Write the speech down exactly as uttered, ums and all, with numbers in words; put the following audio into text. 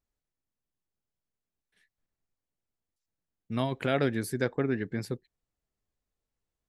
No, claro, yo estoy de acuerdo. Yo pienso